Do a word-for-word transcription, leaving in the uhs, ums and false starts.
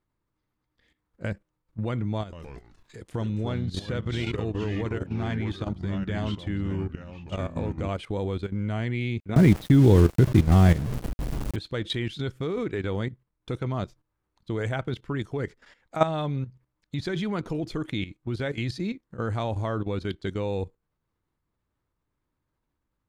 Uh, one month. From one seventy over whatever ninety something down to uh, oh gosh, what was it, ninety, ninety-two or fifty-nine? Just by changing the food, it only took a month, so it happens pretty quick. Um, you said you went cold turkey. Was that easy, or how hard was it to go?